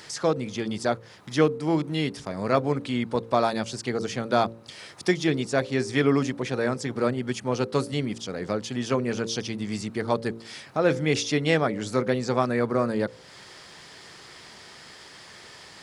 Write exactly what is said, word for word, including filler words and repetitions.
wschodnich dzielnicach, gdzie od dwóch dni trwają rabunki i podpalania wszystkiego, co się da. W tych dzielnicach jest wielu ludzi posiadających broń i być może to z nimi wczoraj walczyli żołnierze trzeciej Dywizji Piechoty. Ale w mieście nie ma już zorganizowanej obrony.